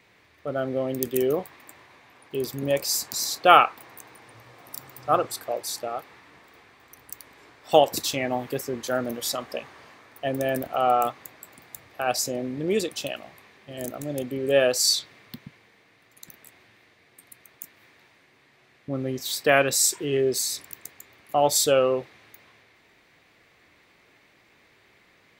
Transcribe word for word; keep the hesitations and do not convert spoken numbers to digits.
what I'm going to do is mix stop. I thought it was called stop. Halt channel, I guess they're German or something. And then uh, pass in the music channel. And I'm going to do this when the status is also